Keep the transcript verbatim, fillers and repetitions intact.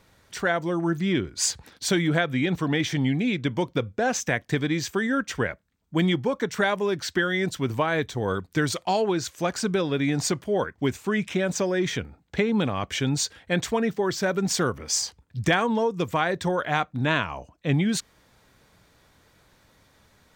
Traveler Reviews, so you have the information you need to book the best activities for your trip. When you book a travel experience with Viator, there's always flexibility and support with free cancellation, payment options, and twenty-four seven service. Download the Viator app now and use